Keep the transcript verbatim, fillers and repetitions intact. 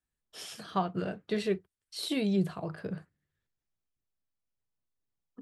好的，就是蓄意逃课。